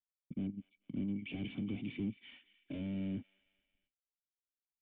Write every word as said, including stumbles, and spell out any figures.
م- م- مش عارف هنروح لفين. آه